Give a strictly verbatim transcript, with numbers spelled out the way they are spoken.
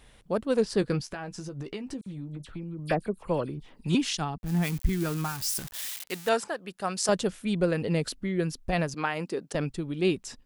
What were the circumstances of the interview between Rebecca Crawley, niece sharp, and her imperial master? It does not become such a feeble and inexperienced pen as mine to attempt to relate.